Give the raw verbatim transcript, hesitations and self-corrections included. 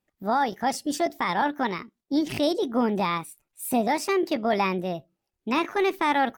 وای کاش میشد فرار کنم. این خیلی گنده است. صداشم که بلنده. نکنه فرار